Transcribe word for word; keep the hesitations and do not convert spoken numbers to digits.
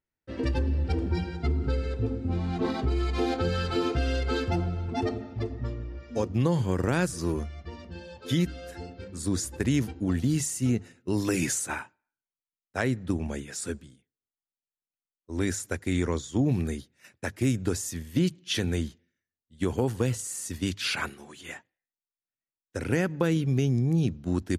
Одного разу кіт зустрів у лісі лиса та й думає собі: лис такий розумний, такий досвідчений, його весь світ шанує. Треба й мені бути